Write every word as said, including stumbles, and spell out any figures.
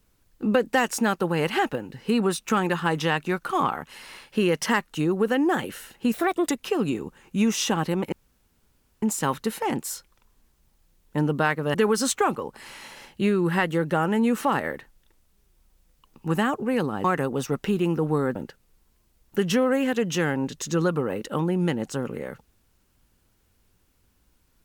But that's not the way it happened. He was trying to hijack your car. He attacked you with a knife. He threatened to kill you. You shot him in self-defense. In the back of that, there was a struggle. You had your gun and you fired. Without realizing, Marta was repeating the word. The jury had adjourned to deliberate only minutes earlier.